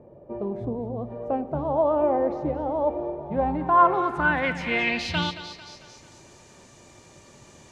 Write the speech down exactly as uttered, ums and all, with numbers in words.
都说咱早儿小，远离大路在前上。